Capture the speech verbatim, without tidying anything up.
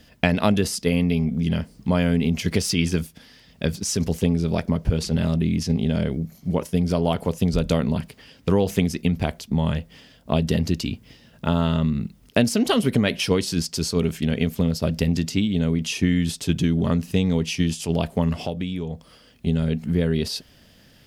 and understanding, you know, my own intricacies of of simple things of like my personalities and, you know, what things I like, what things I don't like. They're all things that impact my identity. Um, and sometimes we can make choices to sort of, you know, influence identity. You know, we choose to do one thing or choose to like one hobby or, you know, various